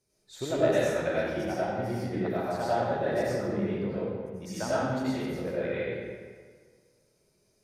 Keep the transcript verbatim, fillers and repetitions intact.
Sulla destra della chiesa è visibile la facciata dell'ex convento di San Vincenzo del Re.